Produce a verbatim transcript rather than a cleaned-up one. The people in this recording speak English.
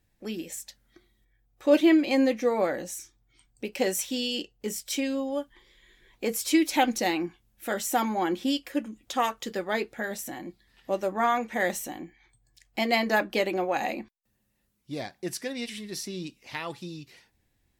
least. Put him in the drawers because he is too, it's too tempting for someone. He could talk to the right person or the wrong person and end up getting away. Yeah, it's going to be interesting to see how he